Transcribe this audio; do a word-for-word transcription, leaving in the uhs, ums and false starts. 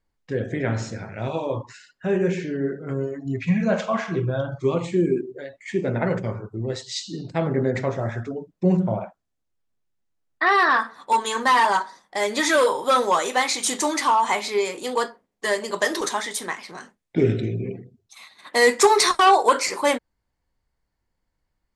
对，非常稀罕。然后还有就是，嗯，你平时在超市里面主要去呃去的哪种超市？比如说西，他们这边超市啊是中中超啊。啊，我明白了。呃，你就是问我一般是去中超还是英国的那个本土超市去买是吗？对对对。呃，中超我只会